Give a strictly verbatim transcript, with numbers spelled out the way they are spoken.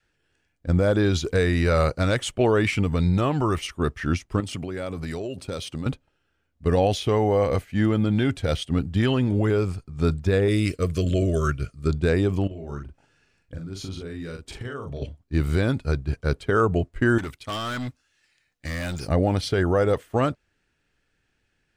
And that is a uh, an exploration of a number of scriptures, principally out of the Old Testament, but also uh, a few in the New Testament, dealing with the day of the Lord, the day of the Lord. And this is a, a terrible event, a, a terrible period of time. And I want to say right up front,